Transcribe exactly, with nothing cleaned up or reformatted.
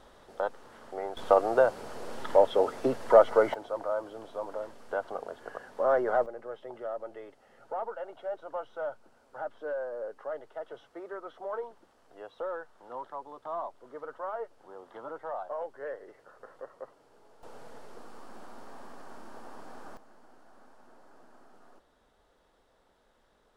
That means sudden death. Also heat frustration sometimes in the summertime? Definitely, Skipper. Well, you have an interesting job indeed. Robert, any chance of us uh, perhaps uh, trying to catch a speeder this morning? Yes, sir. No trouble at all. We'll give it a try? We'll give it a try. Okay.